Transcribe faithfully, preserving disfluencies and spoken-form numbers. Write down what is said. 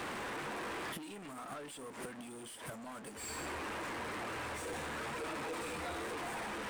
Lima also produced a model.